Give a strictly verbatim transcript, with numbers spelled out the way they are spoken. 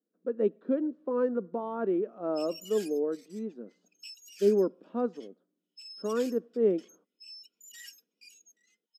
but they couldn't find the body of the Lord Jesus. They were puzzled, trying to think,